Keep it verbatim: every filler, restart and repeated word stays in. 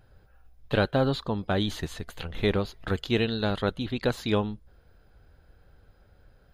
Tratados con países extranjeros requieren la ratificación